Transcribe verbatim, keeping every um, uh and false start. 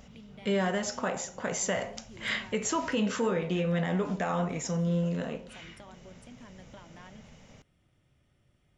Yeah, that's quite quite sad. It's so painful already. When I look down, it's only like